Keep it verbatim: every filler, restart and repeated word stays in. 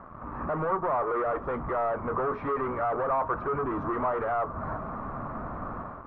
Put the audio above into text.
And more broadly, I think uh, negotiating uh, what opportunities we might have